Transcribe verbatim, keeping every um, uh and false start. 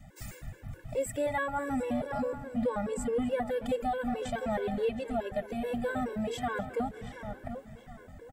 इसके अलावा हमें दुआ में ज़रूर याद रखेगा, हमेशा हमारे लिए भी दुआ करते रहेगा। हमेशा आपको